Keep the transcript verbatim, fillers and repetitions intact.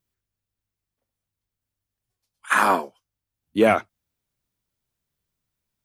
Wow. Yeah.